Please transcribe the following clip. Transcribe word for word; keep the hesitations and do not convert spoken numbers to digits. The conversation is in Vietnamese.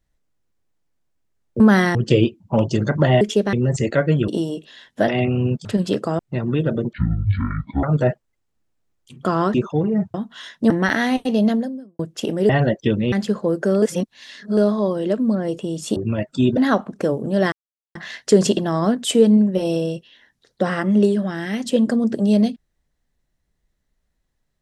Mà Ủa chị, hồi trường cấp ba chia ba nó sẽ có cái vụ thì vẫn an trường chị có thì không biết là bên có không ta? Có chia khối á. Nhưng mà mãi đến năm lớp mười một chị mới được là trường em chia khối cơ. Vừa hồi lớp mười thì chị mà chia vẫn học kiểu như là trường chị nó chuyên về toán lý hóa, chuyên các môn tự nhiên ấy.